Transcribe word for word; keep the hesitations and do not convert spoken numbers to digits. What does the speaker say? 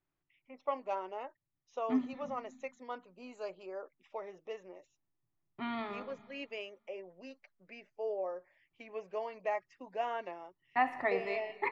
He's from Ghana. So mm-hmm. he was on a six-month visa here for his business. Mm. He was leaving a week before he was going back to Ghana. That's crazy. And